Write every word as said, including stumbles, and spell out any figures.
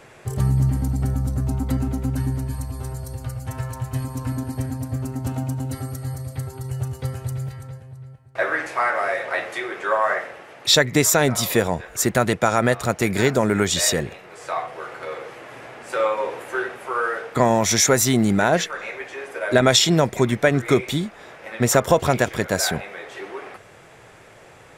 Chaque dessin est différent. C'est un des paramètres intégrés dans le logiciel. Quand je choisis une image, la machine n'en produit pas une copie, mais sa propre interprétation.